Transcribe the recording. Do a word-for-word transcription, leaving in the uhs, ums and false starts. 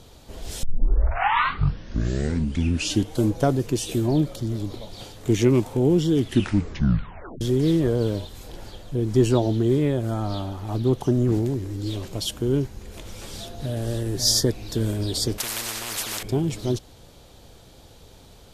C'est un tas de questions qui, que je me pose et que j'ai euh, désormais à, à d'autres niveaux, je veux dire, parce que euh, cette, euh, cette... ce matin, je pense